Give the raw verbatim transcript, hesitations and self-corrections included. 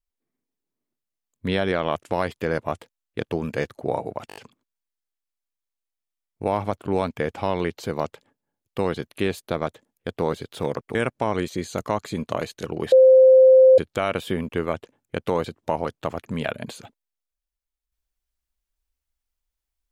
Mielialat vaihtelevat ja tunteet kuohuvat. Vahvat luonteet hallitsevat, toiset kestävät ja toiset sortuvat. Verbaalisissa kaksintaisteluissa toiset ärsyntyvät ja toiset pahoittavat mielensä.